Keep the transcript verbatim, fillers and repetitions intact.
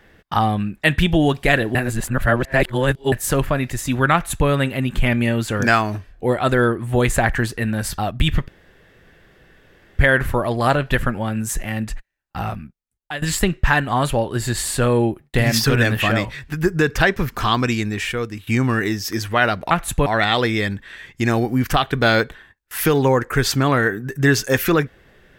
Um, and people will get it as this forever cycle. It's so funny to see. We're not spoiling any cameos or no. or other voice actors in this. Uh, be prepared for a lot of different ones, and um, I just think Patton Oswalt is just so damn He's so good damn in the funny. Show. The, the, the type of comedy in this show, the humor is is right up not spoil- our alley, and you know we've talked about Phil Lord, Chris Miller. There's I feel like